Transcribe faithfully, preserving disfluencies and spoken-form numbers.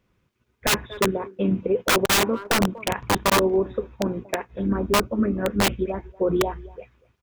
Cápsula entre ovado-cónica y globoso-cónica, en mayor o menor medida coriácea.